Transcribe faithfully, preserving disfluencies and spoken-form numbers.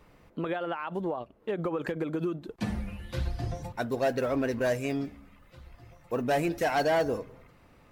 magaalada Caabudwaaq ee gobolka Galgaduud Cabduqaadir Umar Ibraahim warbaahinta Cadaado